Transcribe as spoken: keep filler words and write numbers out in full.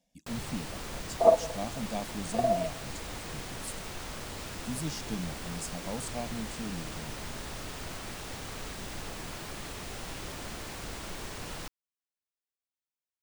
Die Unfehlbarkeit sprach und dafür sein Lehramt aufgelöst. Diese Stimme eines herausragenden Theologen